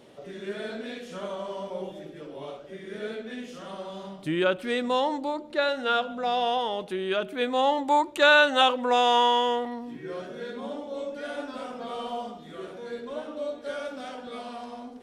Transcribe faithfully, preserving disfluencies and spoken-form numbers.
Tu es méchant, ô fils du roi, tu es méchant. Tu as tué mon beau canard blanc, tu as tué mon beau canard blanc. Tu as tué mon beau canard blanc, tu as tué mon beau canard blanc.